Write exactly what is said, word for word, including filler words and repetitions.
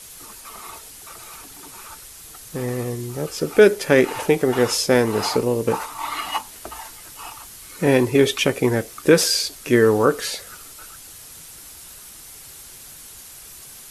And that's a bit tight. I think I'm going to sand this a little bit. And here's checking that this gear works.